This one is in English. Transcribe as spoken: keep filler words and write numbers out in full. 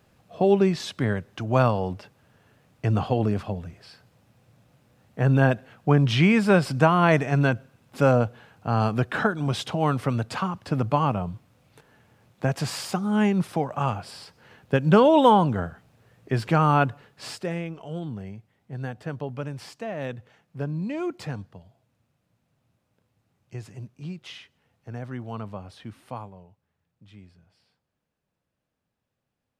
Holy Spirit dwelled in the Holy of Holies. And that when Jesus died and the, the, uh, the curtain was torn from the top to the bottom, that's a sign for us that no longer is God staying only in that temple, but instead the new temple is in each and every one of us who follow Jesus.